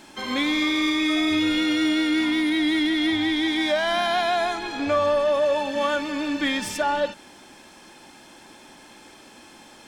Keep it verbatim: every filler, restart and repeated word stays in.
Me and no one beside